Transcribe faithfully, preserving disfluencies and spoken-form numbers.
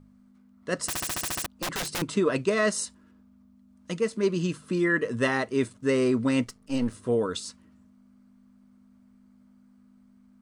That's interesting, too. I guess, I guess maybe he feared that if they went in force,